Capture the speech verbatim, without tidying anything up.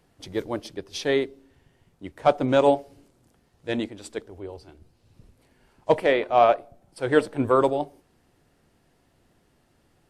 Once you get, once you get the shape, you cut the middle, then you can just stick the wheels in. Okay, uh, so here's a convertible.